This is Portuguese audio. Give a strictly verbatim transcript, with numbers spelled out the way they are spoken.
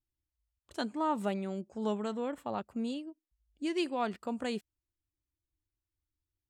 Portanto, lá vem um colaborador falar comigo e eu digo, olha, comprei